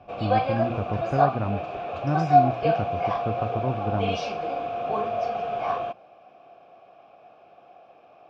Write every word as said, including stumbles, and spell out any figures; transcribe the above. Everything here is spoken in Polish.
Inny komunikator Telegram. Na razie nie słyszę to sukcesatorów gram.